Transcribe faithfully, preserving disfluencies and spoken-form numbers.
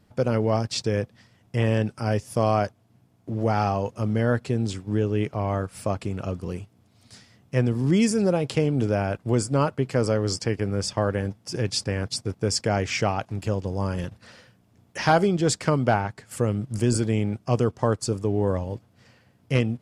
But I watched it, and I thought, wow, Americans really are fucking ugly. And the reason that I came to that was not because I was taking this hard-edged stance that this guy shot and killed a lion. Having just come back from visiting other parts of the world and